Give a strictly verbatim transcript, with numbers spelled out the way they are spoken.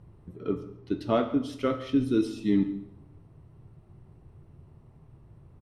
of the type of structures assumed